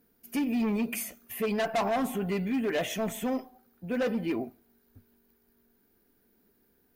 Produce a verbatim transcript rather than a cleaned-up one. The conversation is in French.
Stevie Nicks fait une apparence au début de la chanson de la vidéo.